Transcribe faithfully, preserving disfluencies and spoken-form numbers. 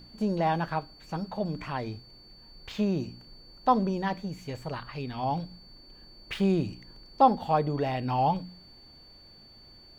จริงแล้วนะครับสังคมไทยพี่ต้องมีหน้าที่เสียสละให้น้องพี่ต้องคอยดูแลน้อง